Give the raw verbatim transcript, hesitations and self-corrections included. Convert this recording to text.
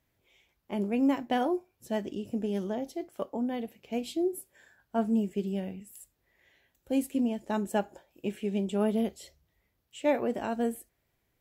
And ring that bell so that you can be alerted for all notifications of new videos. Please give me a thumbs up if you've enjoyed it. Share it with others.